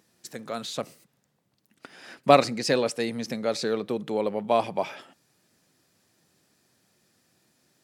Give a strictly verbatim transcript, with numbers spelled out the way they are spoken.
kanssa. Varsinkin sellaisten ihmisten kanssa, joilla tuntuu olevan vahva